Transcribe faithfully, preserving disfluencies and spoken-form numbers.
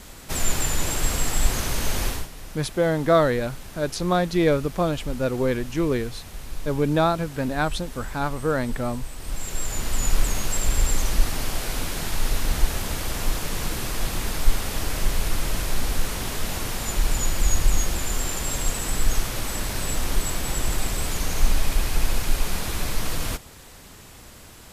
Miss Berengaria had some idea of the punishment that awaited Julius, and would not have been absent for half of her income.